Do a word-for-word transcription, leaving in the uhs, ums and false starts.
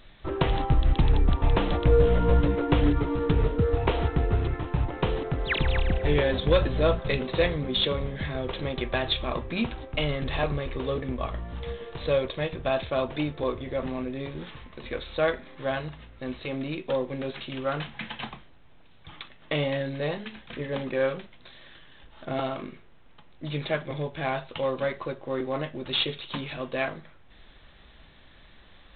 Hey guys, what is up? And today I'm going to be showing you how to make a batch file beep and how to make a loading bar. So to make a batch file beep, what you're going to want to do is go start, run, then C M D or Windows key run, and then you're going to go, um, you can type the whole path or right click where you want it with the shift key held down.